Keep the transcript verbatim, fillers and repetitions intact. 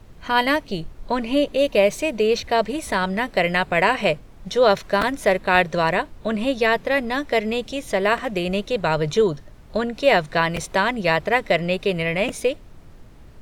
हालांकि, उन्हें एक ऐसे देश का भी सामना करना पड़ा है, जो अफ़गान सरकार द्वारा उन्हें यात्रा न करने की सलाह देने के बावजूद, उनके अफ़गानिस्तान यात्रा करने के निर्णय से